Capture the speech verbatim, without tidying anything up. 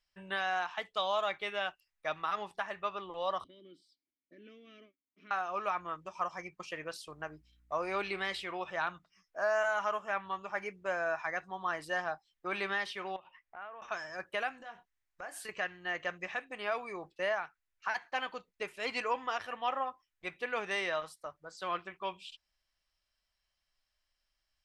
كان حته ورا كده، كان معاه مفتاح الباب اللي ورا خالص، اللي هو اروح اقول له يا عم ممدوح هروح اجيب كشري بس والنبي، او يقول لي ماشي روح يا عم. آه هروح يا عم ممدوح اجيب آه، حاجات ماما عايزاها، يقول لي ماشي روح اروح الكلام ده. بس كان كان بيحبني قوي وبتاع. حتى انا كنت في عيد الام اخر مره جبت له هديه يا اسطى، بس ما قلت لكمش.